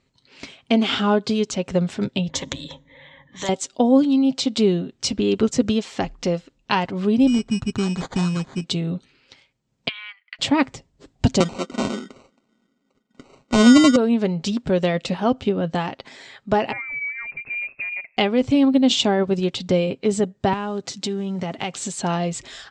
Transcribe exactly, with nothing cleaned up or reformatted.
And how do you take them from A to B? That's all you need to do to be able to be effective at really making people understand what you do and attract potential clients. I'm going to go even deeper there to help you with that. But everything I'm going to share with you today is about doing that exercise